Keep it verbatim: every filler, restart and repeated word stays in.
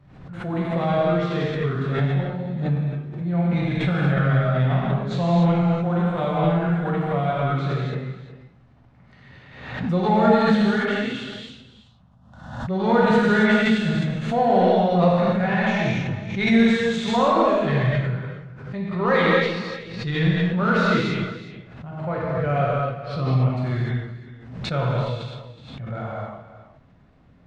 forty-five per stage, for example, and you don't need to turn there right now. Psalm one forty-five, one forty-five, verse eight. The Lord is gracious. The Lord is gracious and full of compassion. He is slow to anger and great in mercy. Not quite the God someone to tell us about.